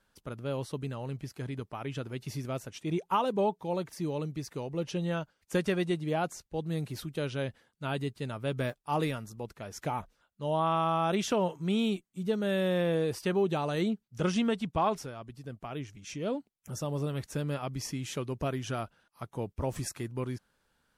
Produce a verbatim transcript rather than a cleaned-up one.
pre dve osoby na olympijské hry do Paríža dvetisícdvadsaťštyri alebo kolekciu olympijského oblečenia. Chcete vedieť viac? Podmienky súťaže nájdete na webe allianz bodka es ká. No a Rišo, my ideme s tebou ďalej. Držíme ti palce, aby ti ten Paríž vyšiel. A samozrejme chceme, aby si išiel do Paríža ako profi skateboardist.